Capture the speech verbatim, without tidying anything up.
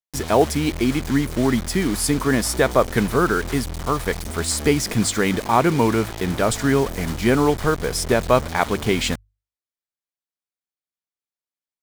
L T eighty-three forty-two synchronous step-up converter is perfect for space-constrained automotive, industrial, and general-purpose step-up applications.